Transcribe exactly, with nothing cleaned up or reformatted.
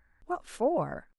What for?